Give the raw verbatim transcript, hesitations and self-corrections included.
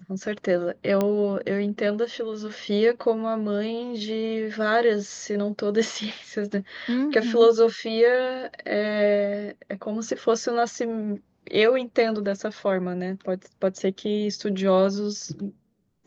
Com certeza. Eu eu entendo a filosofia como a mãe de várias, se não todas ciências, né. Porque a Uhum. filosofia é é como se fosse o nascim eu entendo dessa forma, né, pode pode ser que estudiosos